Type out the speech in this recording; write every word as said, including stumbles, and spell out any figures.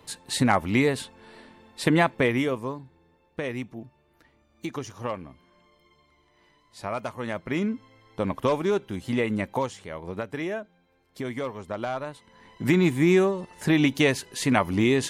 συναυλίες σε μια περίοδο περίπου είκοσι χρόνων. σαράντα χρόνια πριν, τον Οκτώβριο του χίλια εννιακόσια ογδόντα τρία, και ο Γιώργος Νταλάρας δίνει δύο θρυλικές συναυλίες